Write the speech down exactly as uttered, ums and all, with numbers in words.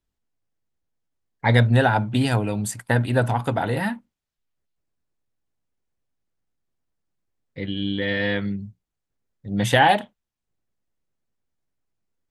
حاجة بنلعب بيها ولو مسكتها بإيدي أتعاقب عليها. ال- المشاعر.